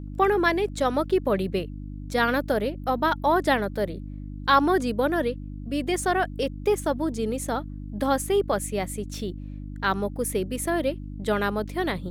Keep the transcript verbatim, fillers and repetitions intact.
ଆପଣମାନେ ଚମକି ପଡ଼ିବେ, ଜାଣତରେ ଅବା ଅଜାଣତରେ ଆମ ଜୀବନରେ ବିଦେଶର ଏତେ ସବୁ ଜିନିଷ ଧସେଇ ପଶିଆସିଛି, ଆମକୁ ସେ ବିଷୟରେ ଜଣା ମଧ୍ୟ ନାହିଁ ।